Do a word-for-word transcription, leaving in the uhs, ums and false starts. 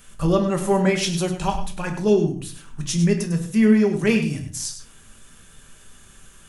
Columnar formations are topped by globes, which emit an ethereal radiance.